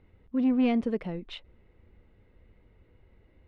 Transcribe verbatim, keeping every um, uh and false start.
Will you re-enter the coach?